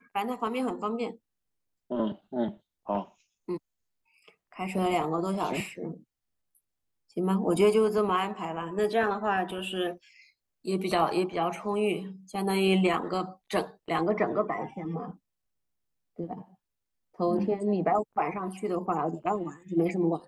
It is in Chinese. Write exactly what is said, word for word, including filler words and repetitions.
反正它方便很方便。嗯嗯，好。嗯，开车两个多小时，行吧？我觉得就是这么安排吧。那这样的话就是也比较也比较充裕，相当于两个整两个整个白天嘛，对吧？头天礼拜五晚上去的话，礼拜五晚上是没什么晚。